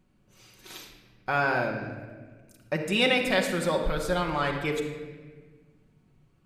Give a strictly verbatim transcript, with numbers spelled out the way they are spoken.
Um, a D N A test result posted online gives